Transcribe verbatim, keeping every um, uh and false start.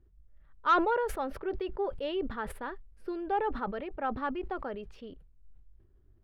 ଆମର ସଂସ୍କୃତିକୁ ଏଇ ଭାଷା ସୁନ୍ଦର ଭାବରେ ପ୍ରଭାବିତ କରିଛି ।